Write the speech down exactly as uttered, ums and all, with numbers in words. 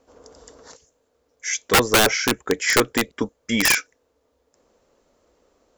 что за ошибка че ты тупишь